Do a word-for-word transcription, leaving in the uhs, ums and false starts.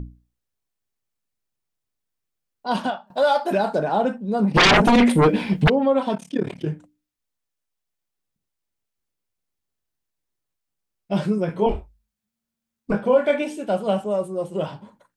あ、あ、あったね、あったね。あれ、なんだっけ、アールティーエックス、ごーまるはちきゅうだっけ。あ、そうだ、こう、声かけしてた、そうだ、そうだ、そうだ、そうだ。